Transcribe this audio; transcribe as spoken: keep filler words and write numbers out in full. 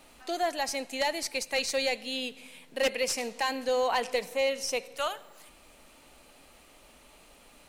Todas las entidades que estáis hoy aquí representando al tercer sector,